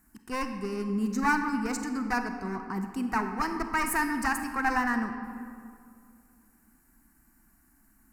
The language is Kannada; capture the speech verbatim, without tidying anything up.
ಕೇಕ್ಗೆ ನಿಜವಾಗ್ಲೂ ಎಷ್ಟು ದುಡ್ಡಾಗುತ್ತೋ ಅದಕ್ಕಿಂತ ಒಂದು ಪೈಸಾನು ಜಾಸ್ತಿ ಕೊಡಲ್ಲ ನಾನು.